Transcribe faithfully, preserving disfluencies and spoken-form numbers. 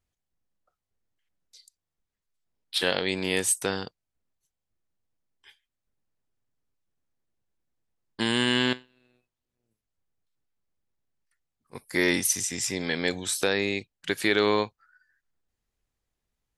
Xavi, Iniesta. Mm, ok, sí, sí, sí, me, me gusta y prefiero